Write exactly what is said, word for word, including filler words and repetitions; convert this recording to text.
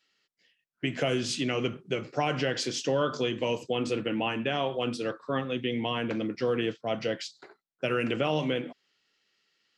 because, you know, the, the projects historically, both ones that have been mined out, ones that are currently being mined, and the majority of projects that are in development